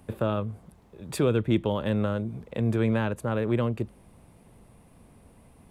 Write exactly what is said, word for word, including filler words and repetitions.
with uh, two other people, and uh, in doing that, it's not a, we don't get